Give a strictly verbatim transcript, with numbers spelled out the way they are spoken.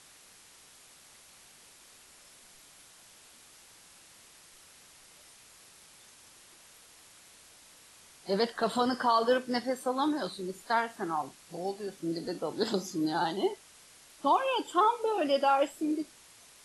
Evet, kafanı kaldırıp nefes alamıyorsun. İstersen al. Boğuluyorsun, dibe dalıyorsun yani. Sonra tam böyle dersin